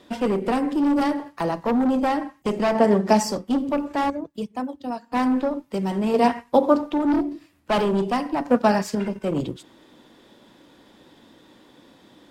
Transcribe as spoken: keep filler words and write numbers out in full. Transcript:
de tranquilidad a la comunidad. Se trata de un caso importado y estamos trabajando de manera oportuna para evitar la propagación de este virus.